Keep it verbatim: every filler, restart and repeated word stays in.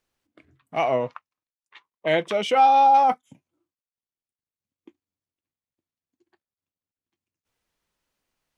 Uh-oh. It's a shark!